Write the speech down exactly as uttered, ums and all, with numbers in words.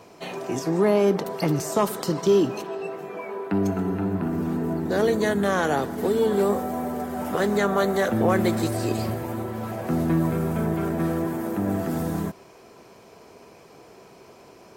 It's red and soft to dig. Nalinya nara, puyo manya manya wande jiki.